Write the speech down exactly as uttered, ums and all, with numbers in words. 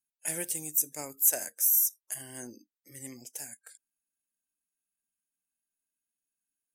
everything is about sex and minimal tech.